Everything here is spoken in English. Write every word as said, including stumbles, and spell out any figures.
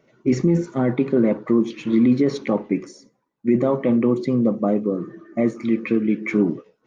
Smith's article approached religious topics without endorsing the Bible as literally true.